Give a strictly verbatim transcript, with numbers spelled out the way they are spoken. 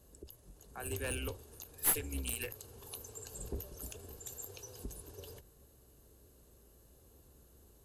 a livello femminile.